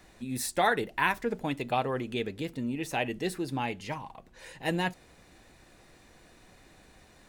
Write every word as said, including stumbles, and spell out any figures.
You started after the point that God already gave a gift, and you decided this was my job. And that's